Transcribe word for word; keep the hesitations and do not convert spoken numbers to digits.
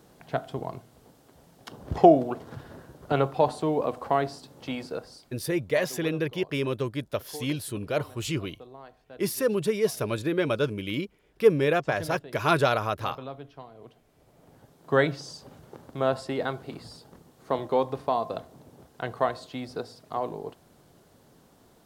Chapter one. Paul, an apostle of Christ Jesus. इनसे gas cylinder की कीमतों की तफसील सुनकर खुशी हुई। इससे मुझे ये समझने में मदद मिली कि मेरा पैसा कहाँ जा रहा था। Grace, mercy and peace from God the Father and Christ Jesus our Lord.